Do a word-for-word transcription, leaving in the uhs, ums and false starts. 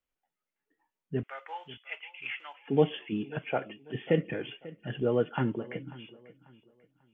The Burble's educational philosophy attracted Dissenters as well as Anglicans.